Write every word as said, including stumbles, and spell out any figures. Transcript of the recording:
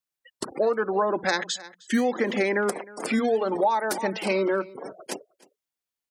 Ordered Rotopax fuel container, fuel and water container,